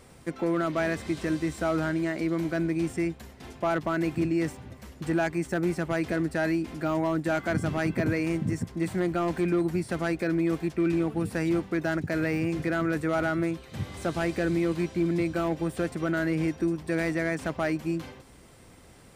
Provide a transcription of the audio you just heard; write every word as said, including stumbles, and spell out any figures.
Corona virus के चलते सावधानियां एवं गंदगी से पार पाने के लिए जिला की सभी सफाई कर्मचारी गांव-गांव जाकर सफाई कर रहे हैं, जिस जिसमें गांव के लोग भी सफाई कर्मियों की टोलियों को सहयोग प्रदान कर रहे हैं। ग्राम रजवाड़ा में सफाई कर्मियों की टीम ने गांव को स्वच्छ बनाने हेतु जगह जगह सफाई की।